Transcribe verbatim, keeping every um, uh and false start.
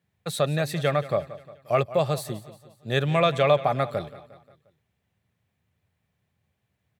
ସନ୍ନ୍ୟାସୀ ଜଣକ ଅଳ୍ପ ହସି ନିର୍ମଳ ଜଳ ପାନ କଲେ ।